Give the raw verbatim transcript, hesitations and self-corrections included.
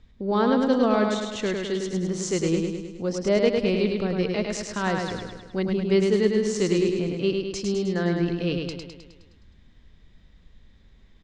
One of the large churches in the city was dedicated by the ex-Kaiser when he visited the city in eighteen ninety-eight.